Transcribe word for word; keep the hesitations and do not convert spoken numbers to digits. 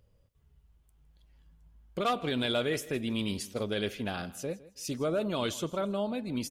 Proprio nella veste di ministro delle finanze si guadagnò il soprannome di